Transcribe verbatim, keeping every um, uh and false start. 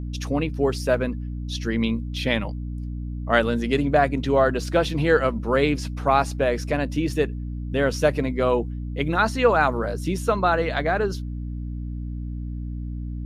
twenty-four seven streaming channel. All right, Lindsay, getting back into our discussion here of Braves prospects, kind of teased it there a second ago. Ignacio Alvarez, he's somebody, I got his